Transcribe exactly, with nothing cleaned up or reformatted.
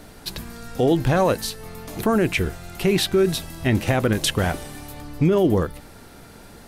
old pallets, furniture, case goods, and cabinet scrap, millwork,